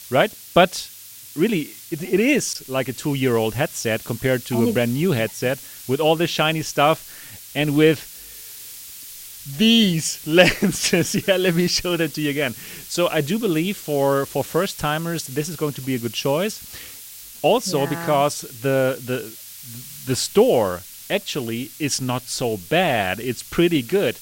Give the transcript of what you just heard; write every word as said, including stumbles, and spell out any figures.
right? But really, it, it is like a two-year-old headset compared to and a brand new headset with all the shiny stuff and with these lenses. Yeah, let me show them to you again. So I do believe for, for first-timers, this is going to be a good choice. Also, yeah. because the the the store actually is not so bad. It's pretty good.